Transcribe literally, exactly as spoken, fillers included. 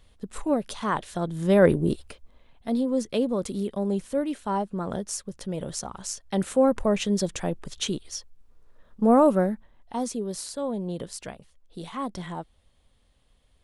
The poor cat felt very weak, and he was able to eat only thirty-five mullets with tomato sauce and four portions of tripe with cheese. Moreover, as he was so in need of strength, he had to have